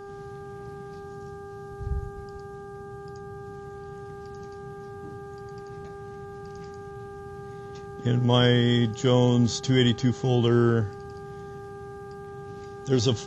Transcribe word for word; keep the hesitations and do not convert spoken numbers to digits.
In my Jones two eighty-two folder, there's a